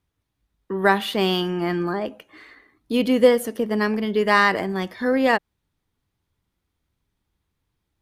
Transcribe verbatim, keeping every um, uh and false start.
rushing and like, "You do this, okay, then I'm gonna do that," and like, "Hurry up."